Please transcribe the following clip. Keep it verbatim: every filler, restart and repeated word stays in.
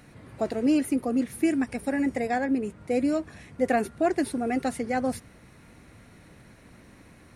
cuatro mil, cinco mil firmas que fueron entregadas al Ministerio de Transporte en su momento hace ya dos